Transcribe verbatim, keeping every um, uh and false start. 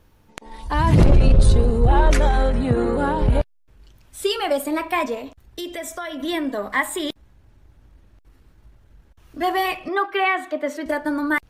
I hate you, I love you, I hate... Si me ves en la calle y te estoy viendo así, bebé, no creas que te estoy tratando mal.